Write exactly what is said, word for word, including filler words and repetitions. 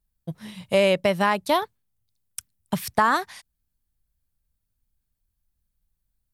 ε, παιδάκια. Αυτά.